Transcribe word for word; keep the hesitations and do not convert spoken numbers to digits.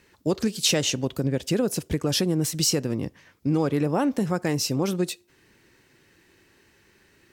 Отклики чаще будут конвертироваться в приглашение на собеседование, но релевантных вакансий может быть